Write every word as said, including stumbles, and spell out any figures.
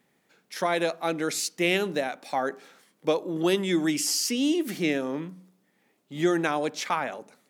try to understand that part. But when you receive him, you're now a child.